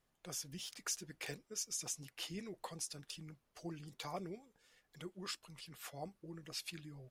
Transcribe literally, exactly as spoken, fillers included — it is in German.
Das wichtigste Bekenntnis ist das Nicäno-Konstantinopolitanum in der ursprünglichen Form ohne das Filioque.